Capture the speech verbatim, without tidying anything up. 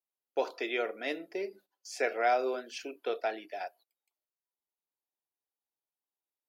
Posteriormente cerrado en su totalidad.